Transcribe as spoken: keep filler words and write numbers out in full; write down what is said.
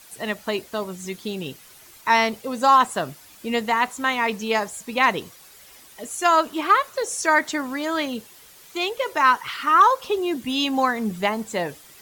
and a plate filled with zucchini. And it was awesome. You know, that's my idea of spaghetti. So you have to start to really think about how can you be more inventive